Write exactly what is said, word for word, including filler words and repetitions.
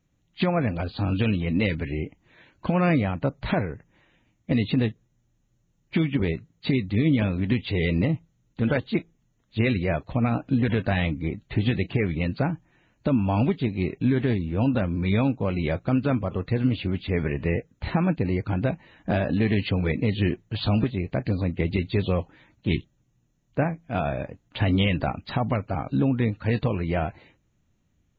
정어랭가 상존이 옛내버리 콩랑양 다탈 아니 진짜 주주에 제 뒤냐 의도체네 돈다직 제리야 콩랑 르르다행게 뒤주의 개위엔자 또 망부지기 르르 용다 미용거리야 깜잠바도 대름시위 제버리데 타만들이 간다 르르 중외 내주 성부지 딱정선 계제 제조 기 딱, 어, 찬연다, 차발다, 롱된 가이톨이야,